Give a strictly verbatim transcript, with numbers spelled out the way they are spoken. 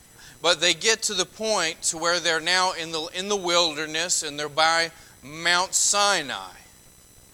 But they get to the point to where they're now in the in the wilderness, and they're by Mount Sinai.